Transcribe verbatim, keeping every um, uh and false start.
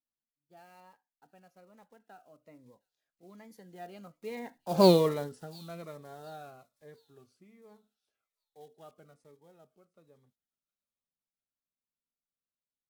Ya apenas salgo en la puerta o tengo una incendiaria en los pies o lanzan una granada explosiva o cu- apenas salgo en la puerta ya me...